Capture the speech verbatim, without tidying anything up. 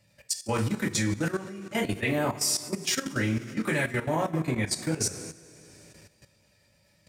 Well, you could do literally anything else. With TruGreen, you could have your lawn looking as good as